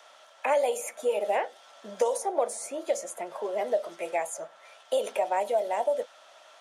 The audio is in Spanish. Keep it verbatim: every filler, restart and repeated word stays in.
A la izquierda, dos amorcillos están jugando con Pegaso, el caballo alado de